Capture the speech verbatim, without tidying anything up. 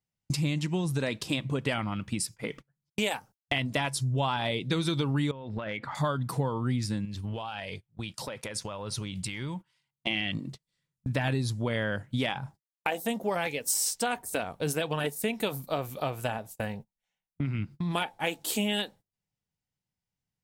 intangibles that I can't put down on a piece of paper. Yeah. And that's why those are the real like hardcore reasons why we click as well as we do. And that is where, yeah. I think where I get stuck though, is that when I think of, of, of that thing, mm-hmm. my, I can't,